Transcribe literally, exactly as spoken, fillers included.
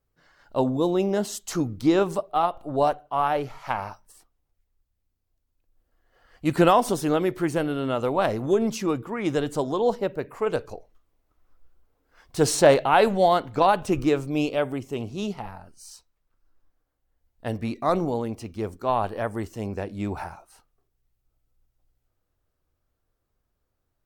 a willingness to give up what I have. You can also see, let me present it another way. Wouldn't you agree that it's a little hypocritical to say, I want God to give me everything He has, and be unwilling to give God everything that you have?